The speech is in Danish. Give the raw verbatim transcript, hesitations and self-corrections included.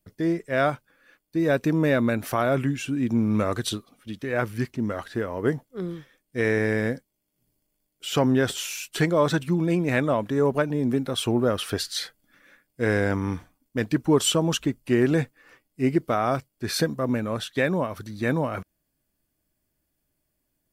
Det er, det er det med, at man fejrer lyset i den mørke tid, fordi det er virkelig mørkt heroppe, ikke? Mm. Øh, som jeg tænker også, at julen egentlig handler om, det er jo oprindeligt en vinter- solværvsfest. Øh, men det burde så måske gælde ikke bare december, men også januar, fordi januar